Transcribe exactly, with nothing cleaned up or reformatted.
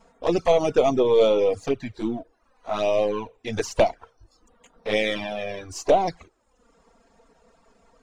all the parameters under uh, thirty-two are in the stack. And stack